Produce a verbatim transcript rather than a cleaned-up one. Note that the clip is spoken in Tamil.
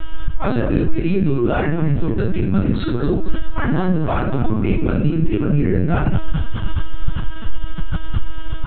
அது பெரிய ஒரு அழகான தோட்டத்தில் மகிழ்ச்சிகளும் அண்ணாந்து பார்த்து கொண்டே பதியில் எழுந்தார்.